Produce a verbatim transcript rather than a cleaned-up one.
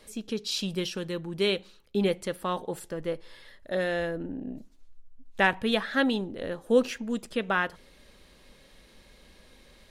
سی که چیده شده بوده این اتفاق افتاده. در پی همین حکم بود که بعد